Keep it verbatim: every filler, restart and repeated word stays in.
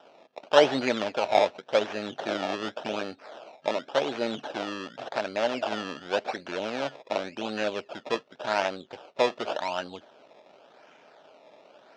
plays into your mental health, it plays into your routine, and it plays into just kind of managing what you're dealing with and being able to take the time to focus on what's